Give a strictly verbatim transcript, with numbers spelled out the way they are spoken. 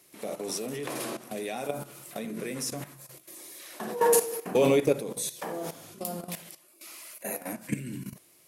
a Rosângela, a Yara, a imprensa. Boa noite a todos. Boa noite. É...